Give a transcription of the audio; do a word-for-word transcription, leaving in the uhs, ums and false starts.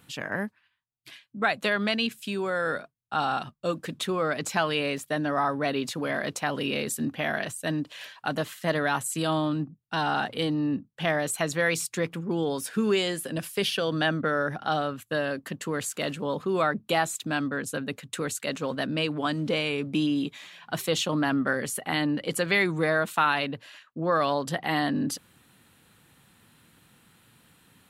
Sure. Right. There are many fewer uh, haute couture ateliers than there are ready-to-wear ateliers in Paris. And uh, the Fédération uh, in Paris has very strict rules. Who is an official member of the couture schedule? Who are guest members of the couture schedule that may one day be official members? And it's a very rarefied world, and